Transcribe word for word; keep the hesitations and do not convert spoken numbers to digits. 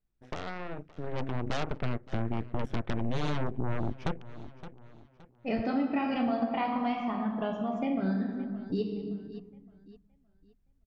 Você já tem uma data para começar a academia, algo do tipo? Eu estou me programando para começar na próxima semana. E